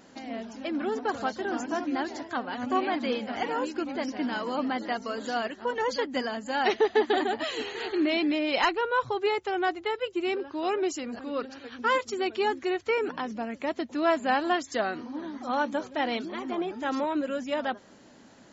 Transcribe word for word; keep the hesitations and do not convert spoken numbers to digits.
امروز به خاطر استاد نو چقدر وقت آمدین. راست گفتن که نو آمد بازار کنه شد دلازار. نه نه اگه ما خوبیت رو ندیده بگیریم کور میشیم کور. هر چیزی که یاد گرفتیم از برکت تو از الله جان. آه دخترم اگه نه تمام روز یاد